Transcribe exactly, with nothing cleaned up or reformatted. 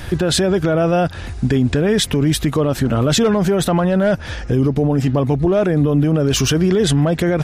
sea declarada de interés turístico nacional. Así lo anunció esta mañana el Grupo Municipal Popular, en donde una de sus ediles, Maica García,